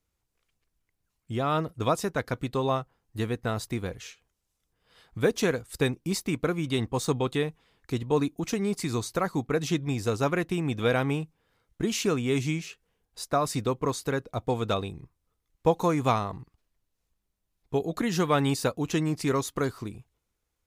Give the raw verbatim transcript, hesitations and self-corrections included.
Ján, dvadsiata kapitola, devätnásty verš. Večer v ten istý prvý deň po sobote, keď boli učeníci zo strachu pred Židmi za zavretými dverami, prišiel Ježiš, stal si doprostred a povedal im: Pokoj vám. Po ukrižovaní sa učeníci rozprchli.